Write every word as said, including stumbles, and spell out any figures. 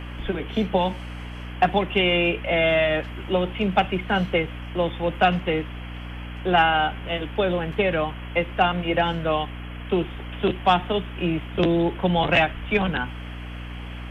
su equipo, porque eh, los simpatizantes, los votantes, la, el pueblo entero está mirando sus, sus pasos y su cómo reacciona.